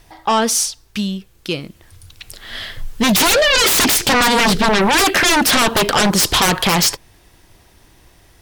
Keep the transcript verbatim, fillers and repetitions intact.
us begin. The January sixth schema has been a recurring topic on this podcast.